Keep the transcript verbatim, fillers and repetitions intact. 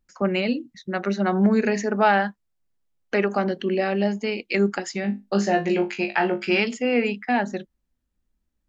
con él, es una persona muy reservada, pero cuando tú le hablas de educación, o sea, de lo que a lo que él se dedica a hacer,